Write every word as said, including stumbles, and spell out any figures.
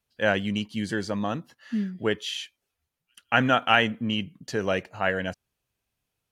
uh, unique users a month, mm. which I'm not, I need to like hire enough